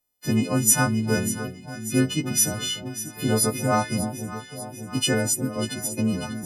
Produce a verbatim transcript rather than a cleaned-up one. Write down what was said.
Tymi ojcami byli wielki pisarz, filozofia i cielesny ojciec Emila.